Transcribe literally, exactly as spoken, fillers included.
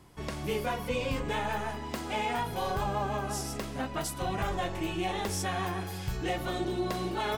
Viva a Vida é a voz da Pastoral da Criança, levando uma